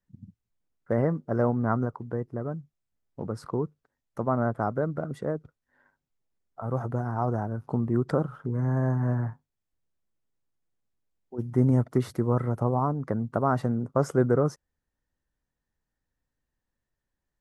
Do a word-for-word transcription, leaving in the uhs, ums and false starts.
فاهم؟ الاقي امي عامله كوبايه لبن وبسكوت. طبعا انا تعبان بقى مش قادر. اروح بقى اقعد على الكمبيوتر، ياه. والدنيا بتشتي بره، طبعا كان طبعا عشان فصل دراسي.